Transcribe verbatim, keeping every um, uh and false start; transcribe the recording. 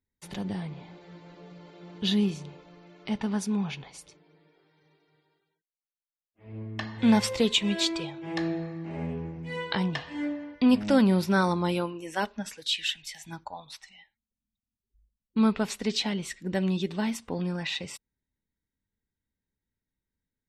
страдания. Жизнь — это возможность. Навстречу мечте. Они. Никто не узнал о моем внезапно случившемся знакомстве. Мы повстречались, когда мне едва исполнилось шесть.